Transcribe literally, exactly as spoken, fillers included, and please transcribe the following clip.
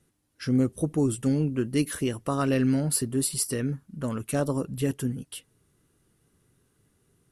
Je me propose donc de décrire parallèlement ces deux systèmes, dans le cadre diatonique.